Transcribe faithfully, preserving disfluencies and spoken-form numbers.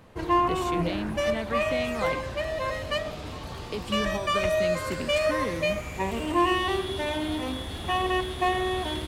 the shooting and everything, like, if you hold those things to be true,